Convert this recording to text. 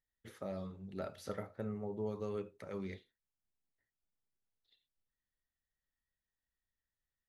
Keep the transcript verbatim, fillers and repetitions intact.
فلا بصراحة كان الموضوع ضاغط أوي يعني.